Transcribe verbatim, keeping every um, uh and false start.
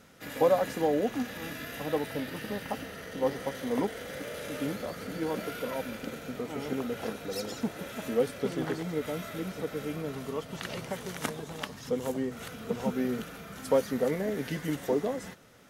Vorderachse war oben, hat aber keinen Druck mehr gehabt. Die war schon fast in der Luft. Und die Hinterachse, die hat gegraben. Und da ist so schöne Löcher mittlerweile. Ich weiß, dass ich das irgendwie ganz links hat der Regen so ein Großbüschel eingekackt. Dann habe ich, dann hab ich zweiten Gang rein, ich gebe ihm Vollgas.